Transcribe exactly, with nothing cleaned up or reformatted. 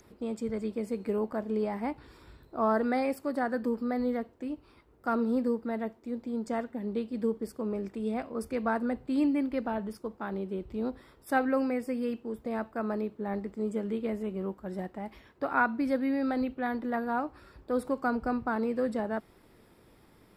इतनी अच्छी तरीके से ग्रो कर लिया है। और मैं इसको ज़्यादा धूप में नहीं रखती, कम ही धूप में रखती हूँ, तीन चार घंटे की धूप इसको मिलती है। उसके बाद मैं तीन दिन के बाद इसको पानी देती हूँ। सब लोग मेरे से यही पूछते हैं आपका मनी प्लांट इतनी जल्दी कैसे ग्रो कर जाता है। तो आप भी जब भी मनी प्लांट लगाओ तो उसको कम कम पानी दो, ज़्यादा